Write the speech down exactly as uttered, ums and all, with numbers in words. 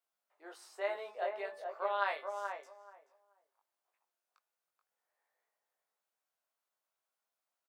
You're sinning against Christ.